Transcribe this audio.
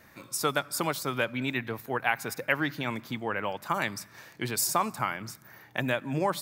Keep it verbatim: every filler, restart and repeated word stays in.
so, that, so much so that we needed to afford access to every key on the keyboard at all times. It was just sometimes, and that more